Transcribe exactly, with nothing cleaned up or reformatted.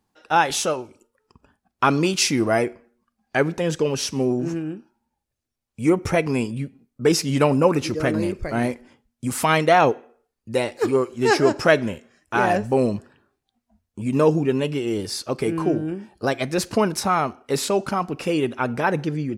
All right, so I meet you, right? Everything's going smooth. Mm-hmm. You're pregnant. You basically you don't know that you're, you pregnant, you're pregnant, right? You find out that you're that you're pregnant. All yes. right, boom. You know who the nigga is. Okay, mm-hmm. cool. Like at this point in time, it's so complicated. I gotta give you